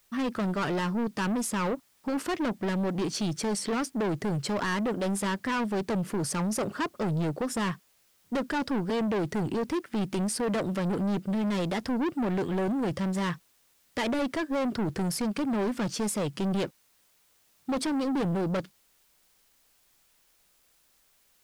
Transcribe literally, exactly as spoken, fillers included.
hay còn gọi là Hu tám mươi sáu. Hũ Phát Lộc là một địa chỉ chơi slot đổi thưởng châu Á được đánh giá cao với tầm phủ sóng rộng khắp ở nhiều quốc gia. Được cao thủ game đổi thưởng yêu thích vì tính sôi động và nhộn nhịp, nơi này đã thu hút một lượng lớn người tham gia. Tại đây các game thủ thường xuyên kết nối và chia sẻ kinh nghiệm. Một trong những điểm nổi bật